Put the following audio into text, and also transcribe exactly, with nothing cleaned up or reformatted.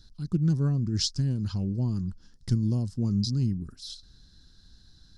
I could never understand how one can love one's neighbors.